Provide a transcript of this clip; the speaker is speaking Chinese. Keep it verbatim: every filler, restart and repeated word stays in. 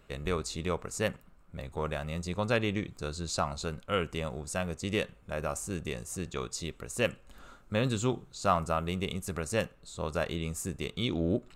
点六七六 percent， 美国两年期公债利率则是上升 二点五三 个基点，来到 四点四九七 percent。美元指数上涨 零点一四 percent， 收在 一零四点一五。